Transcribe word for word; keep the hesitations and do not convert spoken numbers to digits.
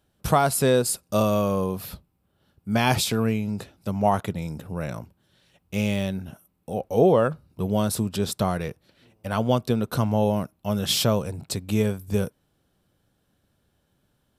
process of mastering the marketing realm, and or, or the ones who just started. And I want them to come on on the show and to give the